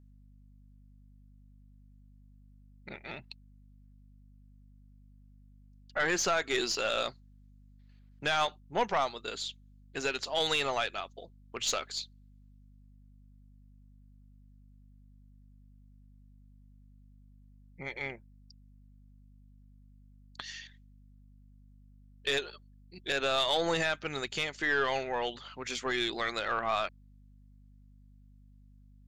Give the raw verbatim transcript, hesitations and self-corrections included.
Mm-mm. Our Hisage is, uh... Now, one problem with this is that it's only in a light novel, which sucks. Mm-mm. It it uh, only happened in the Can't Fear Your Own World, which is where you learn that Urha